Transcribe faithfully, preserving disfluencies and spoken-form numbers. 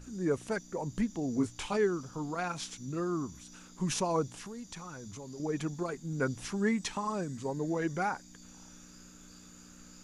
the effect on people with tired, harassed nerves who saw it three times on the way to Brighton and three times on the way back.